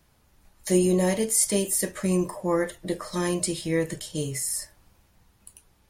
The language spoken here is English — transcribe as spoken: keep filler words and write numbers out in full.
The United States Supreme Court declined to hear the case.